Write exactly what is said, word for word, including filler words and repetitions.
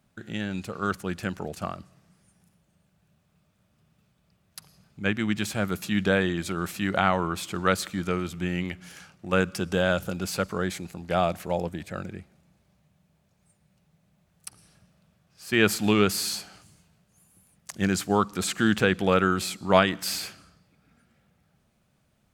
into earthly temporal time. Maybe we just have a few days or a few hours to rescue those being led to death and to separation from God for all of eternity. C S Lewis, in his work, The Screwtape Letters, writes,